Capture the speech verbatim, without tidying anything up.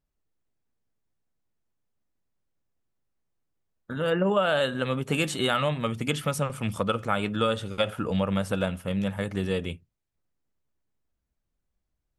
اللي هو لما بيتاجرش، يعني هو ما بيتاجرش مثلا في المخدرات العادية، اللي هو شغال في القمار مثلا، فاهمني الحاجات اللي زي دي.